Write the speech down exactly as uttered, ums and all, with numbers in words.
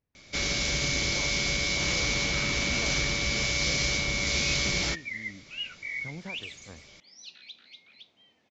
병사들. 네.